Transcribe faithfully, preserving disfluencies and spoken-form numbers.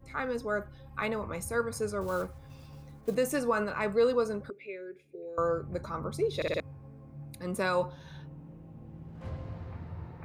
time is worth. I know what my services are worth. But this is one that I really wasn't prepared for the conversation. And so